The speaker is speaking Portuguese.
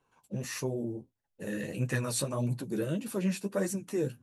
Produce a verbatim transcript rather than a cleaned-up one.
um show é, internacional muito grande, foi gente do país inteiro.